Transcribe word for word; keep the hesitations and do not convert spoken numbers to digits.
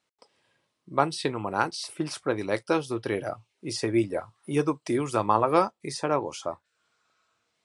Van ser nomenats fills predilectes d'Utrera i Sevilla i adoptius de Màlaga i Saragossa.